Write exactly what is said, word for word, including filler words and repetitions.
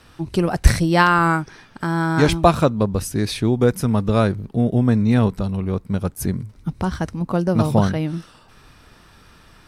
כאילו התחייה... יש פחד בבסיס, שהוא בעצם הדרייב. הוא, הוא מניע אותנו להיות מרצים. הפחד, כמו כל דבר נכון. בחיים.